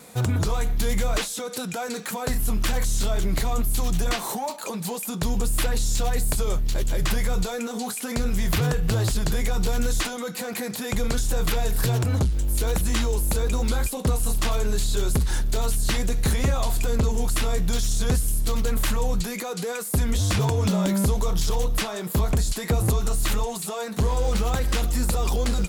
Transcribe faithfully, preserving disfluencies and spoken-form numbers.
Leute, Digga, ich hörte deine Quali zum Text schreiben. Kam zu der Hook und wusste, du bist echt scheiße. Ey, ey Digga, deine Hooks klingen wie Weltbleche. Digga, deine Stimme kann kein Teegemisch der Welt retten. Celsius, ey, du merkst doch, dass das peinlich ist, dass jede Krähe auf deine Hooks neidisch ist. Und dein Flow, Digga, der ist ziemlich slow like. Sogar Joe Time fragt dich, Digga, soll das Flow sein? Bro, like, nach dieser Runde